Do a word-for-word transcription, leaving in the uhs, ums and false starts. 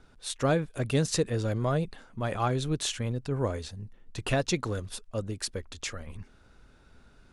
Strive against it as I might, my eyes would strain at the horizon to catch a glimpse of the expected train.